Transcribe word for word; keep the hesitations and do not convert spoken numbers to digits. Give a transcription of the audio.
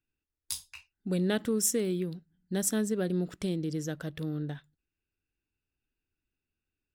Bwe natuuse eyo nasanze bali mu kutendereza Katonda.